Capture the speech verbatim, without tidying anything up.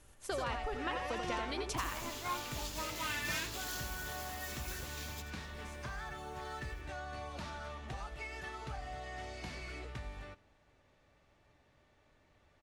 So I put my foot down in time.